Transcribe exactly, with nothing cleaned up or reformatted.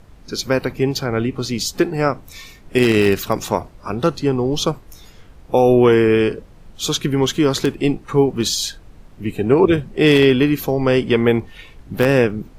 Altså hvad der kendetegner lige præcis den her, øh, frem for andre diagnoser. Og øh, så skal vi måske også lidt ind på, hvis vi kan nå det, øh, lidt i form af, jamen, hvad,